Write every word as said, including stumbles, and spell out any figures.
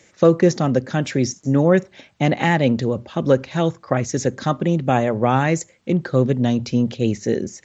focused on the country's north and adding to a public health crisis accompanied by a rise in COVID nineteen cases.